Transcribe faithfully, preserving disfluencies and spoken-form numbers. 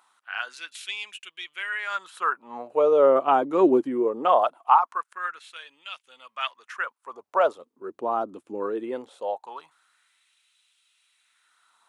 As it seems to be very uncertain whether I go with you or not, I prefer to say nothing about the trip for the present, replied the Floridian sulkily.